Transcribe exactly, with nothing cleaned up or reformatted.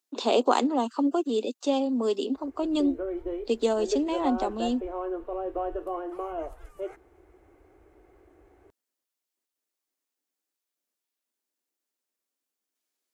Thể của ảnh là không có gì để chê, mười điểm không có nhưng. Tuyệt vời, xứng đáng làm chồng em.